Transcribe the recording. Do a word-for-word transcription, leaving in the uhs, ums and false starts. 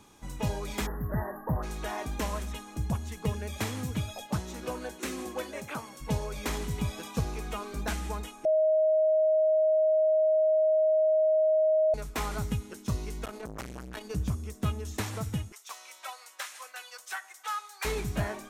For you bad boys, bad boys, what you gonna do? Or what you gonna do when they come for you? The joke is on that one. Your father, you chuck it on your brother, and you chuck it on your sister. You chuck it on that one, and you chuck it on me. Bad